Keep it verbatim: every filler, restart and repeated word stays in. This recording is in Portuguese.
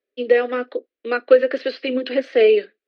Ainda é uma co uma coisa que as pessoas têm muito receio.